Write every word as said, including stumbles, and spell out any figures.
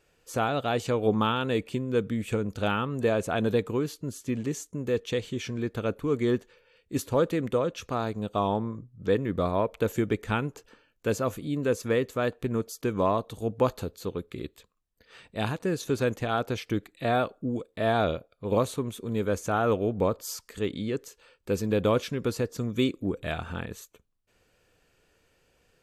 zahlreicher Romane, Kinderbücher und Dramen, der als einer der größten Stilisten der tschechischen Literatur gilt, ist heute im deutschsprachigen Raum, wenn überhaupt, dafür bekannt, dass auf ihn das weltweit benutzte Wort Roboter zurückgeht. Er hatte es für sein Theaterstück R U R, Rossums Universal Robots, kreiert, das in der deutschen Übersetzung W U R heißt.